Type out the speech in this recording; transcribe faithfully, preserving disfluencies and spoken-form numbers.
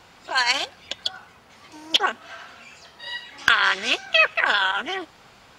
아니, 아니.